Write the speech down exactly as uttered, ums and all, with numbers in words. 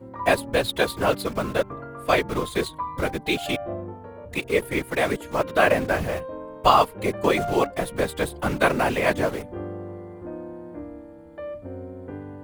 Asbestos ਨਾਲ ਸੰਬੰਧਿਤ fibrosis ਪ੍ਰਗਤੀਸ਼ੀਲ ਤੇ ਇਹ ਫੇਫੜਿਆਂ ਵਿੱਚ ਵੱਧਦਾ ਰਹਿੰਦਾ ਹੈ, ਭਾਵ ਕਿ ਕੋਈ ਹੋਰ ਐਸਬੈਸਟਸ ਅੰਦਰ ਨਾ ਲਿਆ ਜਾਵੇ।